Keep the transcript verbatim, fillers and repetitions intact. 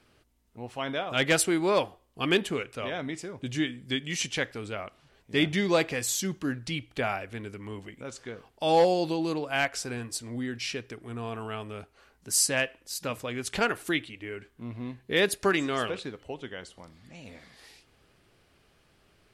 We'll find out. I guess we will. I'm into it, though. Yeah, me too. Did you? Did, you should check those out. Yeah. They do like a super deep dive into the movie. That's good. All the little accidents and weird shit that went on around the, the set, stuff like that. It's kind of freaky, dude. Mm-hmm. It's pretty gnarly. Especially the Poltergeist one. Man.